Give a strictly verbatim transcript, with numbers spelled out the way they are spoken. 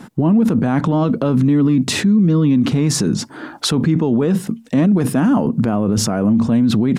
one with a backlog of nearly two million cases, so people with and without valid asylum claims wait